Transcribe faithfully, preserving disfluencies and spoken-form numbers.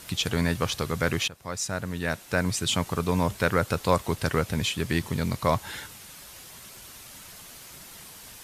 kicserélni egy vastagabb, erősebb hajszálra, ugye természetesen akkor a donor területen, tarkó területen is ugye vékonyodnak a